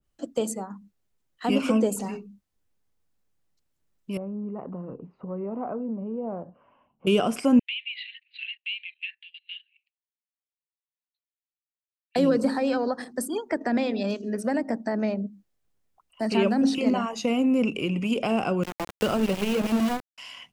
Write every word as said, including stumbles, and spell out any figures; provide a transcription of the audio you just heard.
في التاسع. يا حاجة في التاسع. حبيبتي. يعني لا ده صغيرة قوي ان هي هي اصلا أيوة دي حقيقة والله، بس هي كانت تمام يعني، بالنسبة لك كانت تمام، كانش هي عندها ممكن مشكلة. عشان ال- البيئة او المنطقة اللي هي منها